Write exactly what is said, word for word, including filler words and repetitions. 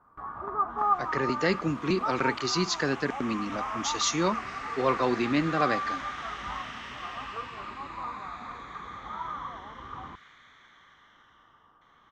Acreditar i complir els requisits que determini la concessió o el gaudiment de la beca.